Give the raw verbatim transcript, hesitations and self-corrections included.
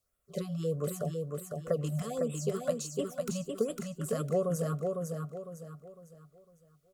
троллейбуса, троллейбуса пробегающего почти впритык к забору, забору, забору, забору, забору.